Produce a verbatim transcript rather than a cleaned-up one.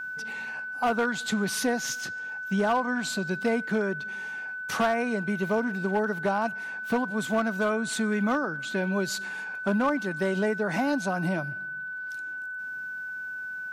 others to assist the elders so that they could pray and be devoted to the Word of God. Philip was one of those who emerged and was anointed. They laid their hands on him.